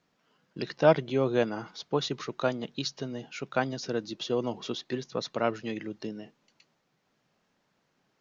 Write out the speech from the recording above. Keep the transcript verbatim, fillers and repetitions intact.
Ліхтар Діогена - спосіб шукання істини, шукання серед зіпсованого суспільства справжньої людини.